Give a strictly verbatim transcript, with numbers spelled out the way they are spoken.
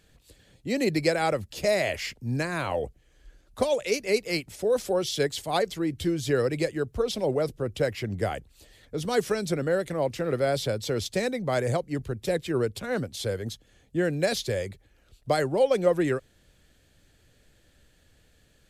You need to get out of cash now. Call eight eight eight, four four six, five three two zero to get your personal wealth protection guide. As my friends in American Alternative Assets are standing by to help you protect your retirement savings, your nest egg, by rolling over your